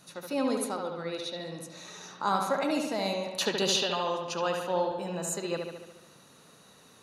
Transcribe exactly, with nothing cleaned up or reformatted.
for family celebrations, uh, for anything traditional, joyful in the city of